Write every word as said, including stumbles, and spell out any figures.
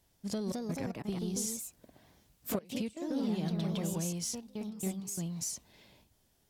the Lord of these. For if you truly enter your ways, your doings,